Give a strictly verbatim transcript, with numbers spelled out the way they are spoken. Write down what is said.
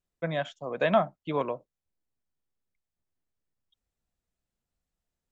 নিয়ে আসতে হবে, তাই না? কি বলো?